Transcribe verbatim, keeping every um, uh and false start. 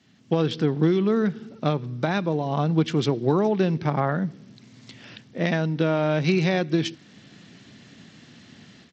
was the ruler of Babylon, which was a world empire, and uh, he had this